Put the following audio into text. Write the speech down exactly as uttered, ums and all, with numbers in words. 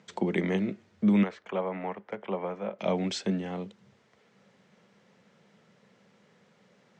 descobriment d'una esclava morta clavada a un senyal.